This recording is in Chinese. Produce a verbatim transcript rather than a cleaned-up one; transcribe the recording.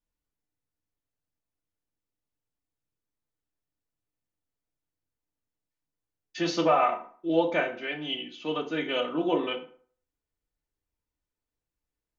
其实吧，我感觉你说的这个，如果轮